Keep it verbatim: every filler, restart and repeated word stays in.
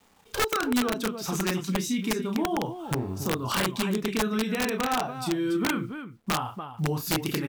登山にはちょっとさすがに厳しいけれども、うん、そのハイキング的なノリであれば十分、まあ、防水的な